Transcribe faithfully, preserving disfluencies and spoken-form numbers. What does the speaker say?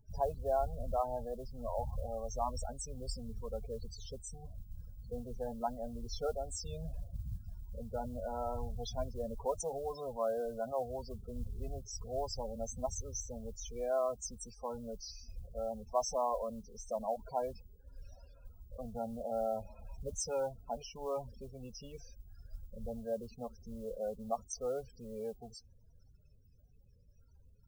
kalt werden und daher werde ich mir auch äh, was Warmes anziehen müssen, um mich vor der Kälte zu schützen. Ich denke, ich werde ein langärmeliges Shirt anziehen und dann äh, wahrscheinlich eher eine kurze Hose, weil lange Hose bringt eh nichts groß, weil wenn das nass ist, dann wird es schwer, zieht sich voll mit, äh, mit Wasser und ist dann auch kalt. Und dann äh, Mütze, Handschuhe definitiv. Und dann werde ich noch die, äh, die Macht zwölf, die